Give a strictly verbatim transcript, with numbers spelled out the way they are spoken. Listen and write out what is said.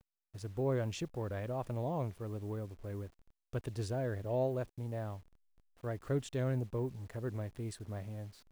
As a boy on shipboard I had often longed for a little whale to play with, but the desire had all left me now, for I crouched down in the boat and covered my face with my hands.